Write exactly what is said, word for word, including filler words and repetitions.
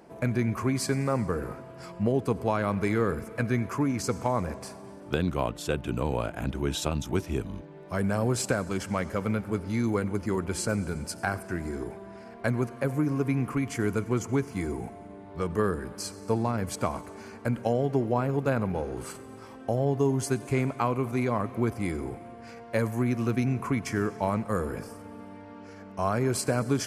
and increase in number. Multiply on the earth, and increase upon it. Then God said to Noah and to his sons with him, I now establish my covenant with you and with your descendants after you, and with every living creature that was with you, the birds, the livestock, and all the wild animals, all those that came out of the ark with you, every living creature on earth. I establish